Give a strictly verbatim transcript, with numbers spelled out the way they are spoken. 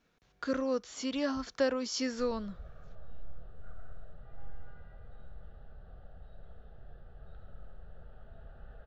Крот сериал второй сезон.